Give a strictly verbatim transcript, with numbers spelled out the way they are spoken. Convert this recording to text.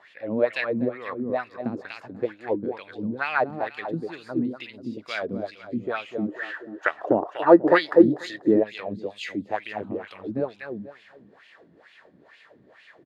我会在乎有这样子大城市可以看的东西，拿来台北就是有那么一点点奇怪的东西，必须要去转化，然后可以可以指别人的东西，取代别人的东西，但我们